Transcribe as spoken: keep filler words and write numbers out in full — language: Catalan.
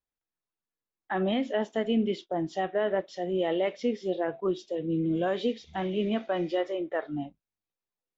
A més, ha estat indispensable d'accedir a lèxics i reculls terminològics en línia penjats a Internet.